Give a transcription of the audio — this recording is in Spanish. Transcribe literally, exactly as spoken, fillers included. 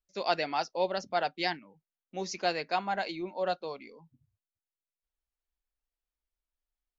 además obras para piano, música de cámara y un oratorio.